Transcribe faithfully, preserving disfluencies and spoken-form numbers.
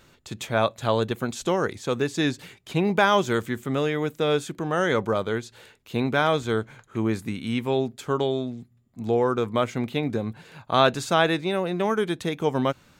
to tra- tell a different story. So this is King Bowser, if you're familiar with the Super Mario Brothers, King Bowser, who is the evil turtle lord of Mushroom Kingdom, uh, decided, you know, in order to take over Mushroom